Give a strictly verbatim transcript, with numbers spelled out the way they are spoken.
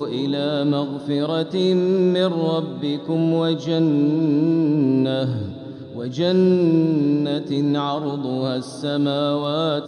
إلى مغفرة من ربكم وجنة وجنة عرضها السماوات